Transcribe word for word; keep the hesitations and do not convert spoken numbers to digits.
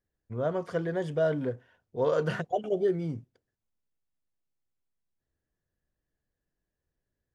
بقى ما تخليناش بقى ال... و- ده عمرو بيه مين؟